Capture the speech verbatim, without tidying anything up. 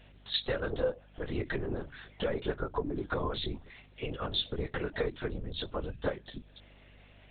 stellende rekeninge, duidelike kommunikasie en aanspreeklikheid vir die munisipaliteit.